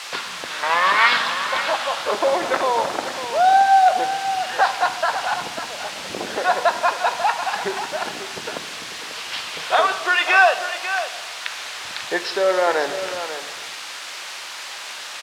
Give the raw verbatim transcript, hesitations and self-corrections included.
Oh no! That was pretty good! It's still running.